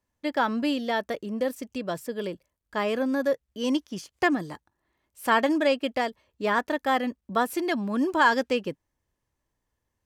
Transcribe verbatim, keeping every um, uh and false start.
ഒരു കമ്പിയില്ലാത്ത ഇന്റർസിറ്റി ബസുകളിൽ കയറുന്നത് എനിക്കിഷ്ടമല്ല. സഡൻ ബ്രേക്കിട്ടാൽ യാത്രക്കാരൻ ബസിൻ്റെ മുൻഭാഗത്തേക്ക് .